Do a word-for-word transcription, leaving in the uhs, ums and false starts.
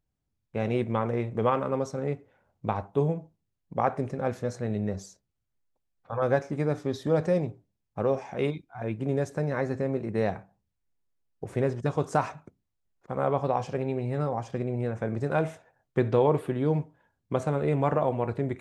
يعني ايه؟ بمعنى ايه؟ بمعنى انا مثلا ايه، بعتهم، بعت مئتين الف مثلا للناس، فانا جات لي كده في سيوله تاني، هروح ايه، هيجي لي ناس تانية عايزه تعمل ايداع، وفي ناس بتاخد سحب، فانا باخد عشرة جنيه من هنا و10 جنيه من هنا، فال مئتين الف بيتدوروا في اليوم مثلا ايه، مره او مرتين